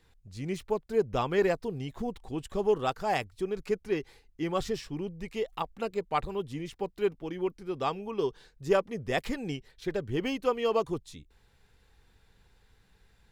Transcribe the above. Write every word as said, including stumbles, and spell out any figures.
জিনিসপত্রের দামের এত নিখুঁত খোঁজখবর রাখা একজনের ক্ষেত্রে এ মাসের শুরুর দিকে আপনাকে পাঠানো জিনিসপত্রের পরিবর্তিত দামগুলো যে আপনি দেখেননি সেটা ভেবেই তো আমি অবাক হচ্ছি!